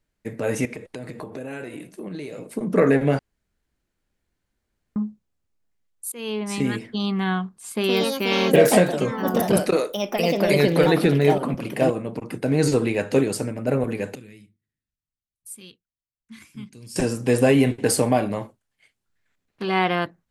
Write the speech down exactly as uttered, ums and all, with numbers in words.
eh, para decir que tengo que cooperar y fue un lío, fue un problema. Sí, me Sí, imagino. Sí, Sí, es es que que pero es exacto. justo Justo en el en el colegio no en es el medio colegio es medio complicado. complicado, ¿no? Porque también es obligatorio, o sea, me mandaron obligatorio ahí. sí. Entonces, desde ahí empezó mal, ¿no? Claro,